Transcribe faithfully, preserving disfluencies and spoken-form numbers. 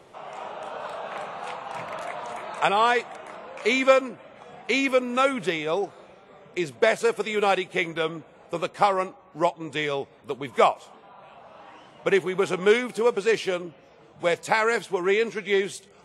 And I, even, even no deal is better for the United Kingdom than the current rotten deal that we've got. But if we were to move to a position where tariffs were reintroduced